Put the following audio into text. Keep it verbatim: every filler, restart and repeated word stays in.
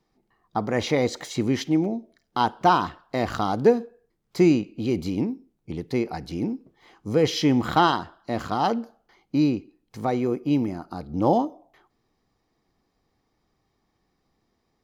обращаясь к Всевышнему, «Ата эхад», «ты един» или «ты один», «вешимха эхад», и «твое имя одно».